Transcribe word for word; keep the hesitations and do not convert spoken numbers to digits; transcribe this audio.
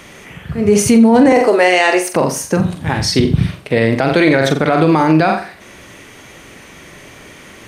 Quindi Simone come ha risposto? Ah sì, che intanto ringrazio per la domanda.